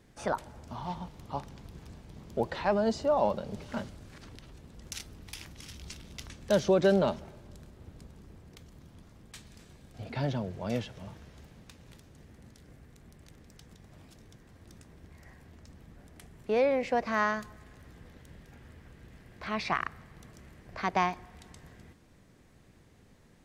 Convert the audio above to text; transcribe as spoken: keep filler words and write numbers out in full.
去了。好好好好，我开玩笑的，你看。但说真的，你看上五王爷什么了？别人说他，他傻，他呆。